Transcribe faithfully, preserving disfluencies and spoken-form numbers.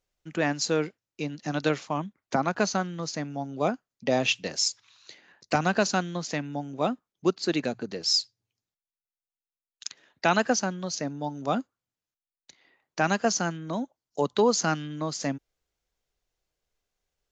to answer in another form. Tanaka-san no senmon wa dash desu. Tanaka-san no senmon wa butsurigaku desu. Tanaka-san no senmon wa Tanaka-san no otou-san no senmon